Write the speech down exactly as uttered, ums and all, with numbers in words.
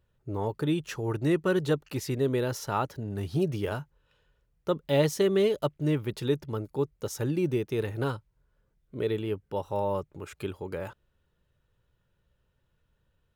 नौकरी छोड़ने पर जब किसी ने मेरा साथ नहीं दिया तब ऐसे में अपने विचलित मन को तसल्ली देते रहना मेरे लिए बहुत मुश्किल हो गया।